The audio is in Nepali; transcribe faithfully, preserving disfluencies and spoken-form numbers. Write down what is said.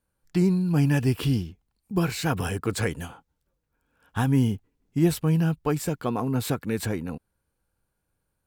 तिन महिनादेखि वर्षा भएको छैन। हामी यस महिना पैसा कमाउन सक्ने छैनौँ।